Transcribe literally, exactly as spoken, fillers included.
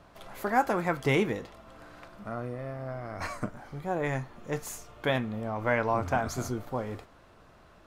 I forgot that we have David. Oh yeah. we gotta. It's been you know a very long time since we've played.